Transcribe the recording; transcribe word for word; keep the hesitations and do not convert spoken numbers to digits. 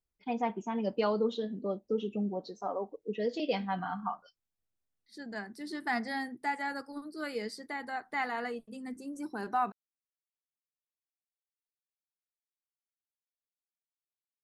看一下底下那个标都是很多都是中国制造的，我我觉得这一点还蛮好的。是的，就是反正大家的工作也是带到带来了一定的经济回报吧。